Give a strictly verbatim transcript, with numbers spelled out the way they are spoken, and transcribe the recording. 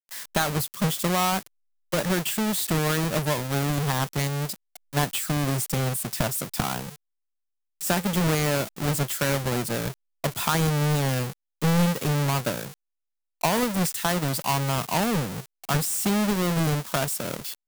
that was pushed a lot, but her true story of what really happened, that truly stands the test of time. Sacagawea was a trailblazer, a pioneer, and a mother. All of these titles on their own are singularly impressive,